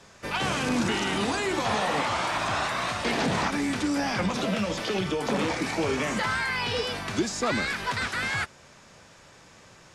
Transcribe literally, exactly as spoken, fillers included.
Unbelievable! How do you do that? It must have been those chili dogs I looked before then. Sorry! This summer,